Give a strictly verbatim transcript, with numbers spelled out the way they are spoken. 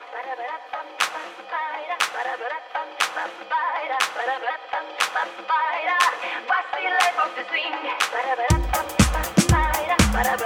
Was die Leib auf der Swing.